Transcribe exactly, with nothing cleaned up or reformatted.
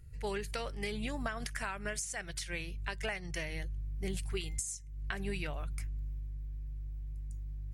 sepolto nel New Mount Carmel Cemetery a Glendale, nel Queens, a New York.